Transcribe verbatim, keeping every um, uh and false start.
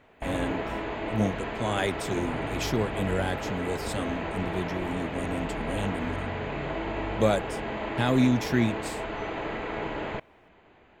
and won't apply to a short interaction with some individual you run into randomly. But how you treat